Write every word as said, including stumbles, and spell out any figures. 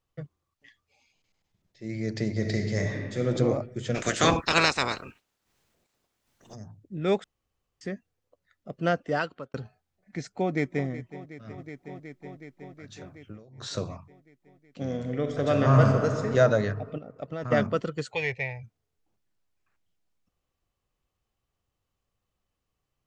ठीक है ठीक है ठीक है, चलो चलो तो क्वेश्चन पूछो पूछो। अगला सवाल। हाँ। लोग से अपना त्याग पत्र किसको देते हैं? हाँ, अच्छा, लोकसभा के। हम्म, लोकसभा अच्छा, हाँ मेंबर हाँ, सदस्य याद आ गया। अपना अपना हाँ, त्याग पत्र किसको देते हैं?